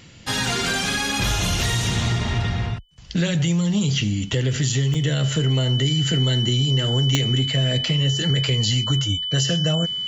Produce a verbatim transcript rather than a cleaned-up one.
لە دیمەنەیەکی تەلەڤیزیۆنیدا فەرماندەی فەرماندەیی ناوەندی ئەمریکا کێنت مەکێنزی گوتی لەسەر داوای